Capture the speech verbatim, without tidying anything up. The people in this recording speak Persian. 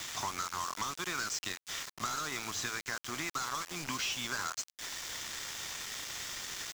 خواندن ها را. منظور این است که برای موسیقی کتولی به هر حال این دو شیوه هست.